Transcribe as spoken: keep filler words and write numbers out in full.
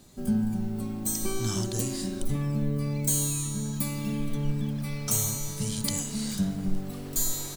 Nádech a výdech.